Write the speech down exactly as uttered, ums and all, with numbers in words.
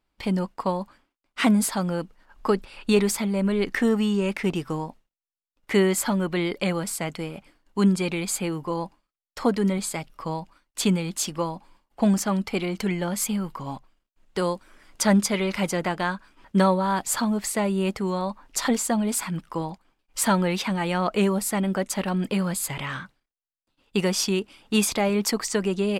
앞에 놓고 한 성읍 곧 예루살렘을 그 위에 그리고 그 성읍을 에워싸되 운제를 세우고 토둔을 쌓고 진을 치고 공성퇴를 둘러 세우고 또 전철을 가져다가 너와 성읍 사이에 두어 철성을 삼고 성을 향하여 에워싸는 것처럼 에워싸라. 이것이 이스라엘 족속에게